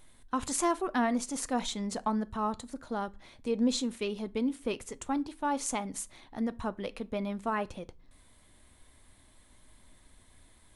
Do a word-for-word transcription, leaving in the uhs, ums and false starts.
After several earnest discussions on the part of the club, the admission fee had been fixed at twenty-five cents and the public had been invited.